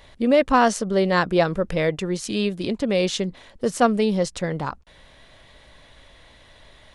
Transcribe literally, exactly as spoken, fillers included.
You may possibly not be unprepared to receive the intimation that something has turned up.